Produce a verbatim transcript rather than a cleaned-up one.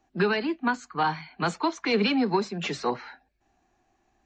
Говорит Москва. Московское время восемь часов.